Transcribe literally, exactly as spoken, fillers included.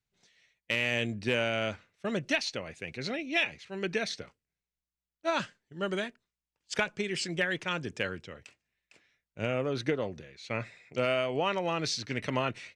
And uh, from Modesto, I think, isn't he? Yeah, he's from Modesto. Ah, remember that? Scott Peterson, Gary Condit territory. Uh, those good old days, huh? Uh, Juan Alanis is going to come on.